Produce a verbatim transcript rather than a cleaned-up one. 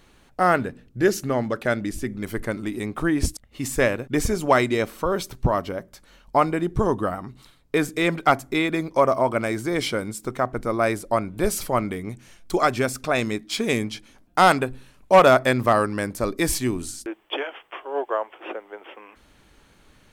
And this number can be significantly increased. He said this is why their first project under the program is aimed at aiding other organizations to capitalize on this funding to address climate change and other environmental issues. The J E F program for Saint Vincent